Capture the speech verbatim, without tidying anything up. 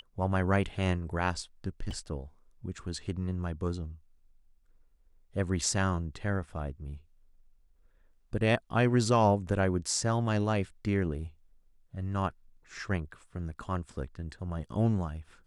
while my right hand grasped a pistol which was hidden in my bosom. Every sound terrified me, but I resolved that I would sell my life dearly and not shrink from the conflict until my own life